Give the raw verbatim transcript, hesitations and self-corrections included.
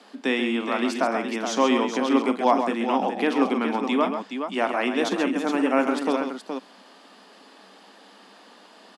de irrealista de quién soy o qué es lo que puedo hacer y no, o qué es lo que me motiva, y a raíz de eso ya empiezan a llegar el resto de...